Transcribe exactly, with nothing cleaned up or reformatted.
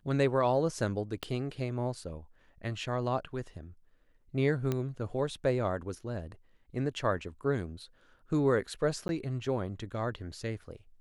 When they were all assembled, the king came also, and Charlotte with him, near whom the horse Bayard was led, in the charge of grooms, who were expressly enjoined to guard him safely.